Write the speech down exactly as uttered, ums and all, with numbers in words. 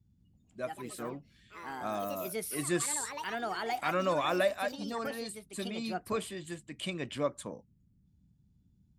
Definitely so. Uh, it's just, it's just I don't know. I like. I don't know. I like. I, you know what it is? To me, Push is just the king of drug talk.